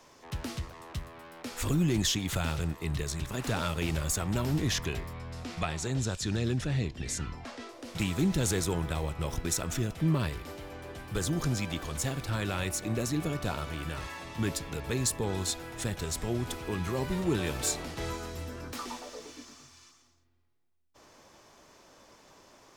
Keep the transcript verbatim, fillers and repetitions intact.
Frühlingsskifahren in der Silvretta Arena Samnaun-Ischgl bei sensationellen Verhältnissen. Die Wintersaison dauert noch bis am vierten Mai. Besuchen Sie die Konzert-Highlights in der Silvretta Arena mit The Baseballs, Fettes Brot und Robbie Williams.